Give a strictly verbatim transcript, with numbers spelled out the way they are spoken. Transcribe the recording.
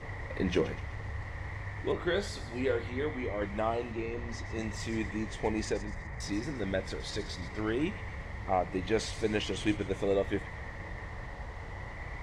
Enjoy. Well, Chris, we are here. We are nine games into the twenty seventeen season. The Mets are six and three. Uh, they just finished a sweep of the Philadelphia